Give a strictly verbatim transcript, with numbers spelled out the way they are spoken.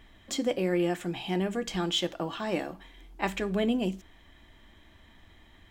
to the area from Hanover Township, Ohio, after winning a